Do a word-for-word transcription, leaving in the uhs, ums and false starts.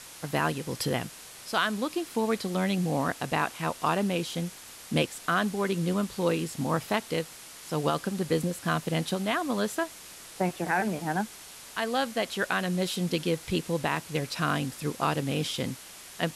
are valuable to them. So I'm looking forward to learning more about how automation makes onboarding new employees more effective. So welcome to Business Confidential now, Melissa. Thanks for having me, Hannah. I love that you're on a mission to give people back their time through automation.